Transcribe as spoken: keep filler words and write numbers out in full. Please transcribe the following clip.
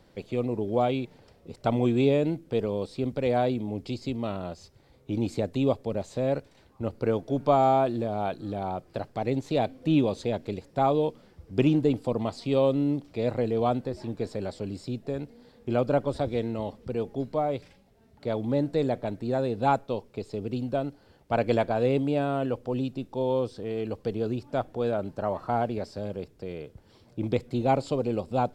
La región Uruguay está muy bien, pero siempre hay muchísimas iniciativas por hacer. Nos preocupa la, la transparencia activa, o sea, que el Estado brinde información que es relevante sin que se la soliciten. Y la otra cosa que nos preocupa es que aumente la cantidad de datos que se brindan para que la academia, los políticos, eh, los periodistas puedan trabajar y hacer, este, investigar sobre los datos.